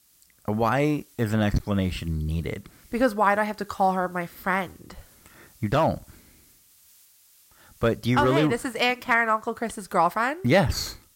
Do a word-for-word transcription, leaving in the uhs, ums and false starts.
Why is an explanation needed? Because why do I have to call her my friend? You don't. But do you oh, really... Oh, hey, this is Aunt Karen, Uncle Chris's girlfriend? Yes.